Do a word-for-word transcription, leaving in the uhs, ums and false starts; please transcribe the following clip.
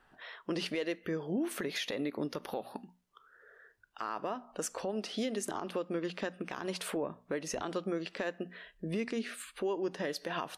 und ich werde beruflich ständig unterbrochen. Aber das kommt hier in diesen Antwortmöglichkeiten gar nicht vor, weil diese Antwortmöglichkeiten wirklich vorurteilsbehaftet